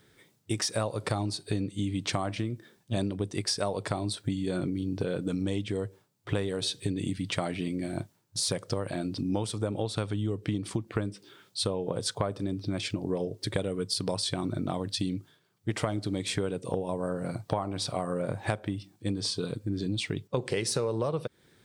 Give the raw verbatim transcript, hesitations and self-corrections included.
X L accounts in E V charging. And with X L accounts, we uh, mean the, the major players in the E V charging uh, sector. And most of them also have a European footprint. So it's quite an international role. Together with Sebastian and our team, we're trying to make sure that all our uh, partners are uh, happy in this uh, in this industry. Okay, so a lot of